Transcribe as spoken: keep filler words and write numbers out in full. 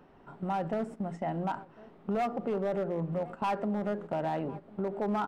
માં દસ સ્મશાનમાં block paver રોડનું ખાતમુહૂર્ત કરાયું। લોકોમાં